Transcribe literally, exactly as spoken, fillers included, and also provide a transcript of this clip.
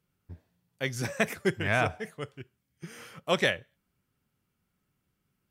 Exactly. Yeah. Exactly. Okay.